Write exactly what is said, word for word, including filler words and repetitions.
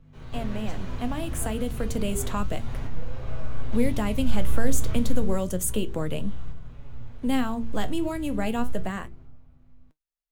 And man, am I excited for today's topic. We're diving headfirst into the world of skateboarding. Now, let me warn you right off the bat.